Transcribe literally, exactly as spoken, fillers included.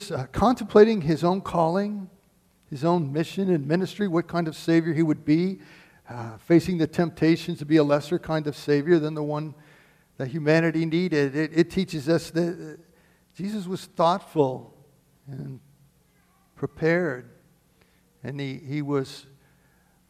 uh, contemplating his own calling, his own mission and ministry, what kind of Savior he would be, uh, facing the temptations to be a lesser kind of Savior than the one that humanity needed. It, it teaches us that Jesus was thoughtful and prepared, and he, he was